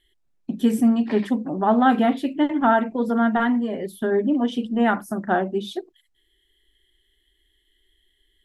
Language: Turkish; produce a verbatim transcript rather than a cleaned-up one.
Kesinlikle çok, vallahi gerçekten harika. O zaman ben de söyleyeyim, o şekilde yapsın kardeşim.